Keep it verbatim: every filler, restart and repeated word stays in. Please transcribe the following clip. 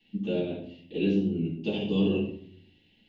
أنت لازم تحضر